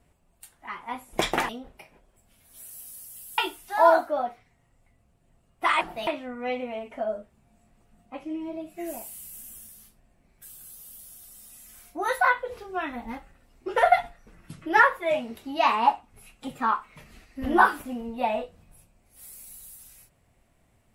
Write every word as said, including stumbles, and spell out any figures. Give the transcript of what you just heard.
Right, let's think. Hey, stop! Oh, good. That is really, really cool. I can really see it. What's happened to Runner? Nothing yet. Get up. Hmm. Nothing yet.